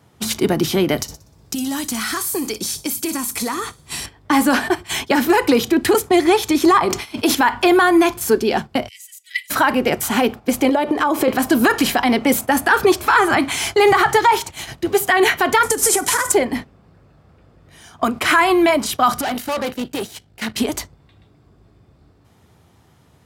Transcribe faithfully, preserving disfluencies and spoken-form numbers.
nicht über dich redet. Die Leute hassen dich. Ist dir das klar? Also, ja wirklich, du tust mir richtig leid. Ich war immer nett zu dir. Es ist nur eine Frage der Zeit, bis den Leuten auffällt, was du wirklich für eine bist. Das darf nicht wahr sein. Linda hatte recht. Du bist eine verdammte Psychopathin. Und kein Mensch braucht so ein Vorbild wie dich. Kapiert?